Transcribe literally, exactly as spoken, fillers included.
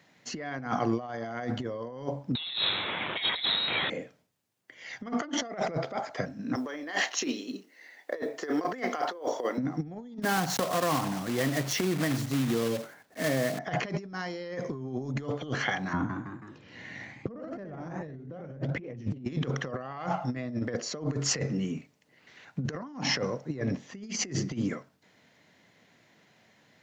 Siana Allah ya jo. من قم شارك لطبقتن بين أختي مضيقة توخن موينا سؤرانو يعني achievements ديو أكاديمية وجو الخنا برتلا درجة بي اتش دي دكتوراه من بيت صوبة سيدني دراشو يعني thesis ديو